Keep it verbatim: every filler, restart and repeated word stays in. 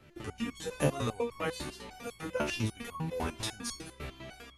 Produced at low prices, as productions become more intensive.